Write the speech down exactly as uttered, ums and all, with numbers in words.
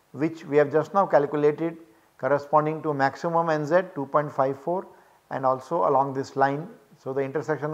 which we have just now calculated corresponding to maximum N Z two point five four and also along this line. So, the intersection